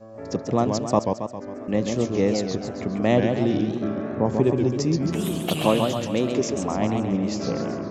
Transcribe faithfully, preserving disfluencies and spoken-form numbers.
The plant's natural gas could dramatically improve profitability, according to Jamaica's mining minister.